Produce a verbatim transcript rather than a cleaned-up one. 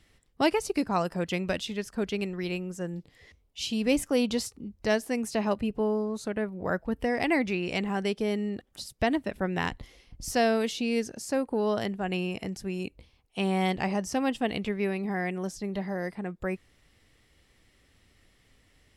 Well, I guess you could call it coaching, but she does coaching and readings, and she basically just does things to help people sort of work with their energy and how they can just benefit from that. So she's so cool and funny and sweet. And I had so much fun interviewing her and listening to her kind of break